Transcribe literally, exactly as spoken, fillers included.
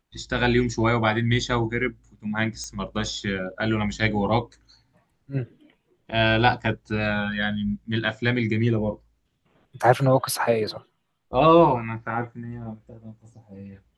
اشتغل يوم شويه وبعدين مشى وهرب، وتوم هانكس ما رضاش، آه، قال له انا مش هاجي وراك. مم. آه لا كانت آه يعني من الافلام الجميله برضه. انت عارف ان هو قصه حقيقيه صح؟ اه انا انت عارف ان هي متاخده من قصه حقيقيه.